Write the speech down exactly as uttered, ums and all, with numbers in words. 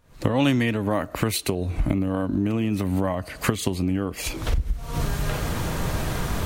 They're only made of rock crystal, and there are millions of rock crystals in the earth.